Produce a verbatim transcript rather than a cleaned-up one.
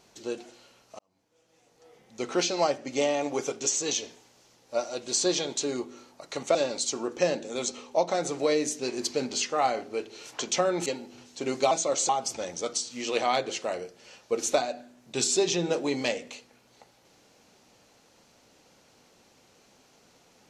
That um, the Christian life began with a decision, a, a decision to uh, confess, to repent. And there's all kinds of ways that it's been described, but to turn and to do God's our God's things. That's usually how I describe it. But it's that decision that we make.